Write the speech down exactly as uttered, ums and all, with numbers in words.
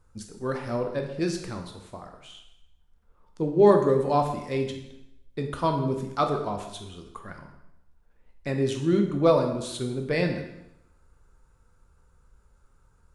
that were held at his council fires. The war drove off the agent, in common with the other officers of the crown, and his rude dwelling was soon abandoned.